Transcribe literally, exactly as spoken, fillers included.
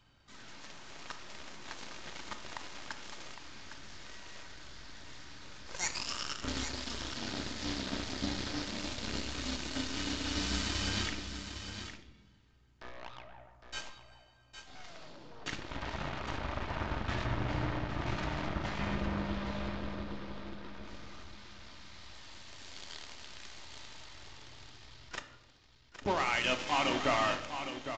Pride of Autocar. Autocar.